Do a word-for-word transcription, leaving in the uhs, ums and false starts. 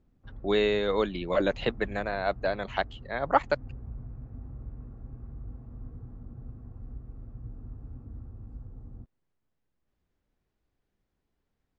وقول لي، ولا تحب ان انا ابدا انا الحكي؟ آه براحتك.